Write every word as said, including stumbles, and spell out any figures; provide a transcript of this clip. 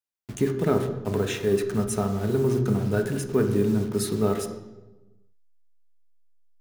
Каких прав, обращаясь к национальному законодательству отдельных государств?